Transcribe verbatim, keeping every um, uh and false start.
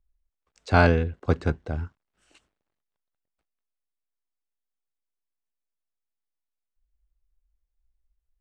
잘 버텼다.